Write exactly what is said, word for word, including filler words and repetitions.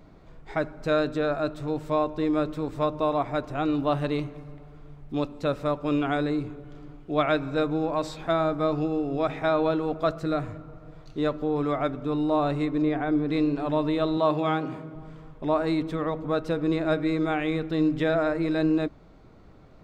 حتى جاءته فاطمة فطرحت عن ظهره، متفق عليه. وعذبوا أصحابه وحاولوا قتله. يقول عبد الله بن عمرو رضي الله عنه: رأيت عقبة بن أبي معيط جاء إلى النبي